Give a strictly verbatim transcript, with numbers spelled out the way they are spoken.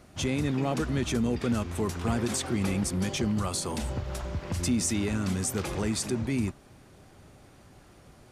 Jane and Robert Mitchum open up for private screenings Mitchum Russell. T C M is the place to be.